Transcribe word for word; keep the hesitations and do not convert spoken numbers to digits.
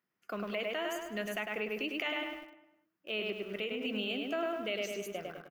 completas nos sacrifican el rendimiento del sistema.